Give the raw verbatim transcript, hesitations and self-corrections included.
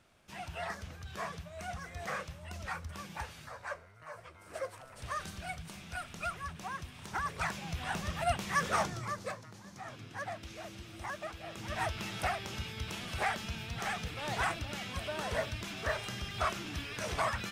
Back, back.